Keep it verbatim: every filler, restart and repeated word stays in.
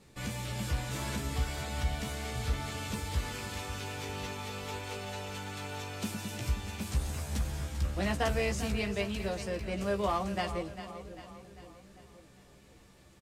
Buenas tardes y bienvenidos de nuevo a Ondas del